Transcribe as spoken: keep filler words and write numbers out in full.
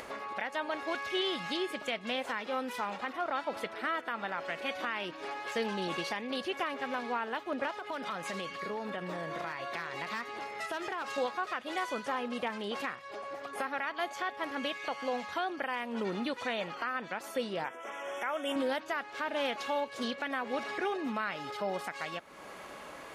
ประจำวันพุธที่ยี่สิบเจ็ดเมษายนสองพันห้าร้อยหกสิบห้าตามเวลาประเทศไทยซึ่งมีดิฉันนีธิการกำลังวันและคุณรัตพลอ่อนสนิทร่วมดำเนินรายการนะคะสำหรับหัวข้อข่าวที่น่าสนใจมีดังนี้ค่ะสหรัฐและชาติพันธมิตรตกลงเพิ่มแรงหนุนยูเครนต้านรัสเซียเกาหลีเหนือจัดพาเหรดโชว์ขีปนาวุธรุ่นใหม่โชว์ศักยภาพ